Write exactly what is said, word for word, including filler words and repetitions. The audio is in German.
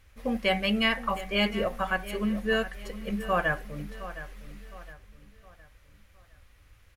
Punkt der Menge, auf der die Operation wirkt, im Vordergrund.